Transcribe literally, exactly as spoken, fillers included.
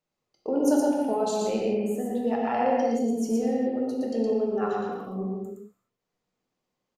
Unseren Vorschlägen sind wir all diesen Zielen und Bedingungen nachgekommen.